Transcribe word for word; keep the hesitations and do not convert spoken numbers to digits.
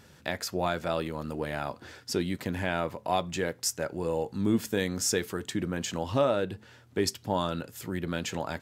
X, Y value on the way out. So you can have objects that will move things, say for a two-dimensional H U D, based upon three-dimensional